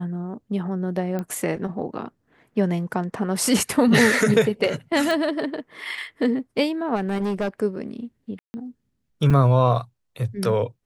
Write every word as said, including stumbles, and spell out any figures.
あの、日本の大学生の方がよねんかん楽しいと思う、見てて。え、今は何学部にいるの？今は、えっうん。と、